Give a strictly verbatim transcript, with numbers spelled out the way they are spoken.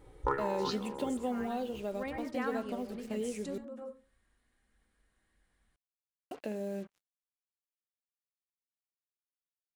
Heu, j'ai du temps devant moi, genre je vais avoir trois semaines de vacances, donc ça y est, je veux heu